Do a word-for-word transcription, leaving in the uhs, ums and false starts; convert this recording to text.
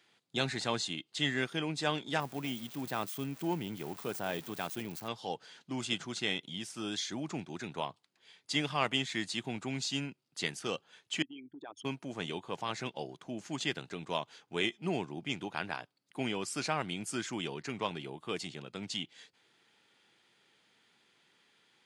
央视消息，近日黑龙江亚布力一度假村多名游客在度假村用餐后，陆续出现疑似食物中毒症状。经哈尔滨市疾控中心检测，确定度假村部分游客发生呕吐、腹泻等症状为诺如病毒感染，共有四十二名自述有症状的游客进行了登记。